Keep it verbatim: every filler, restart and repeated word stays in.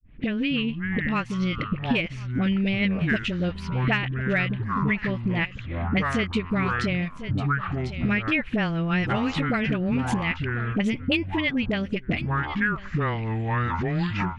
Jolie deposited a kiss on Mame Hucheloup's fat, red, wrinkled neck, and said to Grantaire, "My dear fellow, I have always regarded a woman's neck as an infinitely delicate thing." My dear fellow, I have always